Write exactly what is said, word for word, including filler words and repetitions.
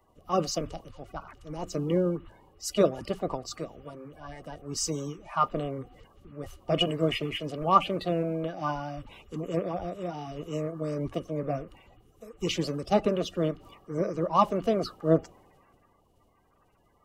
of some technical fact. And that's a new skill, a difficult skill when uh, that we see happening with budget negotiations in Washington, uh, in, in, uh, in, when thinking about issues in the tech industry. There are often things where